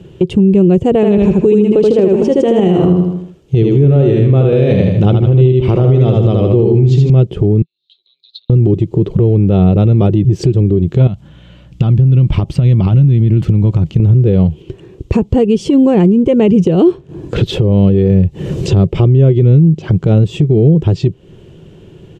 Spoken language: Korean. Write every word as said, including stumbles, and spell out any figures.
존경과 사랑을 갖고 있는 것이라고 하셨잖아요. 예, 우리나라 옛말에 남편이 바람이 나서 나가도 음식맛 좋은 조강지천은 못 입고 돌아온다라는 말이 있을 정도니까 남편들은 밥상에 많은 의미를 두는 것 같긴 한데요. 밥하기 쉬운 건 아닌데 말이죠. 그렇죠. 예. 자, 밥 이야기는 잠깐 쉬고 다시